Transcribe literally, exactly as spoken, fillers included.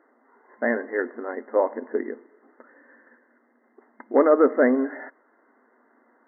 standing here tonight talking to you. One other thing